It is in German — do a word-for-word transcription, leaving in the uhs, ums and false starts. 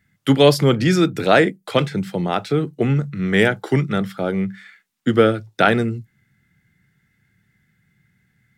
Du brauchst nur diese drei Content-Formate, um mehr Kundenanfragen über deinen